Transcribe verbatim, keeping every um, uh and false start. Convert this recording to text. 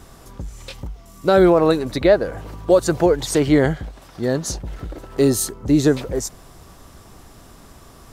Now we want to link them together. What's important to say here, Jens, is these are, it's